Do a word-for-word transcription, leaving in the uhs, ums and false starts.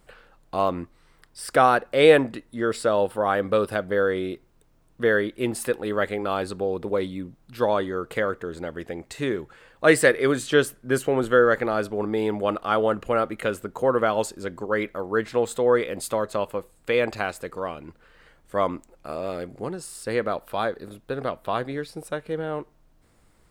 Um, Scott and yourself, Ryan, both have very, very instantly recognizable the way you draw your characters and everything too. Like I said, it was just, this one was very recognizable to me, and one I wanted to point out because The Court of Owls is a great original story and starts off a fantastic run from, uh, I want to say about five, it's been about five years since that came out.